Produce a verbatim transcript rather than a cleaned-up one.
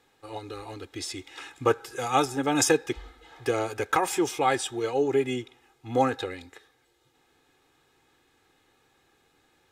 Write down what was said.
on the on the P C. But uh, as Nirvana said, the, the the curfew flights were already monitoring.